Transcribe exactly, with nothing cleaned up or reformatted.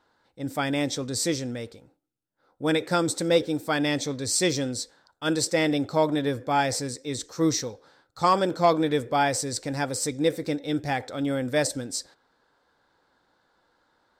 in financial decision-making. When it comes to making financial decisions, understanding cognitive biases is crucial. Common cognitive biases can have a significant impact on your investments.